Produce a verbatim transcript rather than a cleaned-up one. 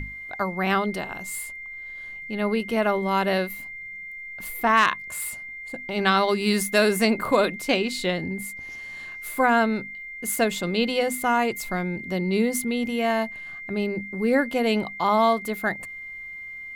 around us. You know, we get a lot of facts, and I'll use those in quotations, from social media sites, from the news media. I mean, we're getting all different